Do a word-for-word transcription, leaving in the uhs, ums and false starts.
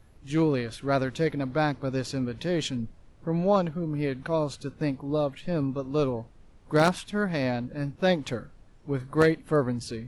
Julius, rather taken aback by this invitation, from one whom he had cause to think loved him but little, grasped her hand and thanked her with great fervency.